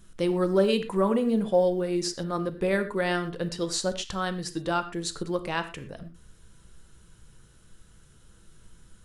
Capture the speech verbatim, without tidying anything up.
They were laid groaning in hallways and on the bare ground until such time as the doctors could look after them.